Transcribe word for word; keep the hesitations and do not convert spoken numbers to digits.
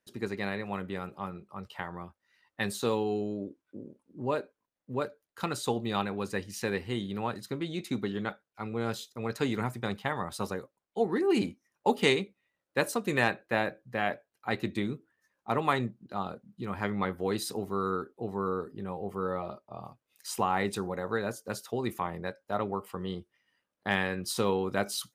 because again, I didn't want to be on on on camera. And so what what kind of sold me on it was that he said that, hey, you know what, it's gonna be YouTube, but you're not. I'm gonna I'm gonna tell you, you don't have to be on camera. So I was like, oh, really? Okay, that's something that that that I could do. I don't mind, uh, you know, having my voice over over you know over uh, uh, slides or whatever. That's that's totally fine. That that'll work for me. And so that's